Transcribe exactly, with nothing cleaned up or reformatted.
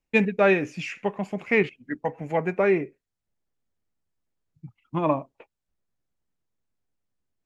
Bien détailler. Si je suis pas concentré, je ne vais pas pouvoir détailler. Voilà.